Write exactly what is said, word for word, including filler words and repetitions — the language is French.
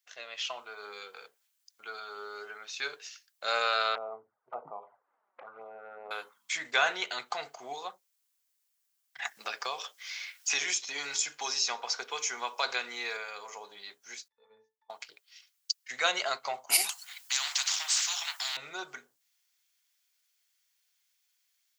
très méchant le, le, le monsieur. Euh, d'accord. Euh, tu gagnes un concours. D'accord. C'est juste une supposition parce que toi, tu ne vas pas gagner euh, aujourd'hui. Juste euh, tranquille. Tu gagnes un concours et on te transforme en meuble.